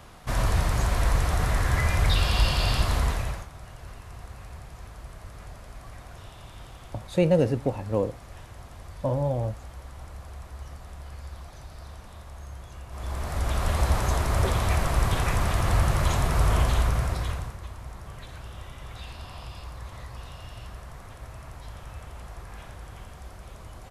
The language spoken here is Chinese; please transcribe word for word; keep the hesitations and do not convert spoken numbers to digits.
所以那个是不含肉的。哦。